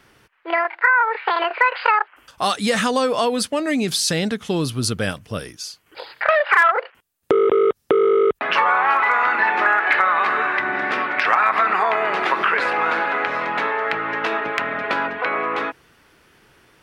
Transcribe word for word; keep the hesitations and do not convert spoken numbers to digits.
North Pole, Santa's Workshop. Uh, yeah, hello. I was wondering if Santa Claus was about, please. Please hold. Driving in my car, driving home for Christmas.